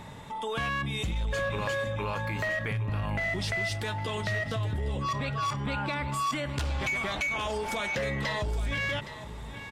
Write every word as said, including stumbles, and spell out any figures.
Tu é perigo. Bloco, bloco de pentão. Os, os pentão de tambor. Vem cá que cê quer caô, vai ter caô.